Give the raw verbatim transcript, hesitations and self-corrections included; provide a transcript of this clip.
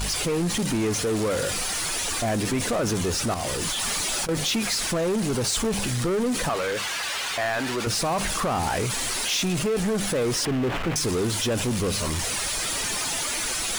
came to be as they were, and because of this knowledge, her cheeks flamed with a swift burning color, and with a soft cry, she hid her face in Miss Priscilla's gentle bosom.